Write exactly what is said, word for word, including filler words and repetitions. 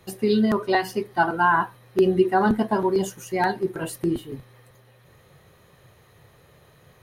D'estil neoclàssic tardà i indicaven categoria social i prestigi.